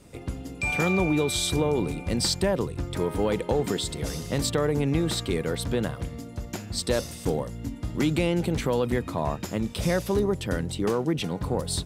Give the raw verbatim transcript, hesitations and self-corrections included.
Turn the wheels slowly and steadily to avoid oversteering and starting a new skid or spin-out. Step four. Regain control of your car and carefully return to your original course.